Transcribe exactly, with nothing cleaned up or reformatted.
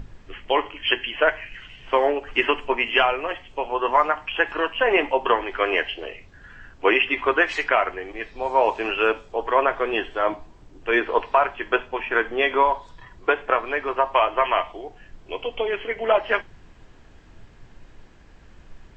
W polskich przepisach są, jest odpowiedzialność spowodowana przekroczeniem obrony koniecznej. Bo jeśli w kodeksie karnym jest mowa o tym, że obrona konieczna to jest odparcie bezpośredniego, bezprawnego zamachu, no to to jest regulacja